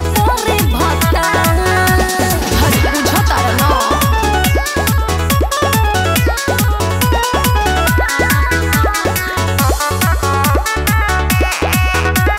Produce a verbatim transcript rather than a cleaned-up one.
तोरे भक्ता हर बुझता ना